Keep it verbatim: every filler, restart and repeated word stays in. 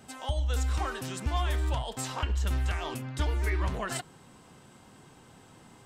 All this carnage is my fault! Hunt him down! Don't be remorseful!